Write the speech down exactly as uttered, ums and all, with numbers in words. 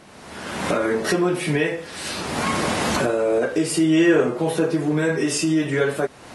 euh, une très bonne fumée. Euh, essayez, euh, constatez vous-même, essayez du alpha.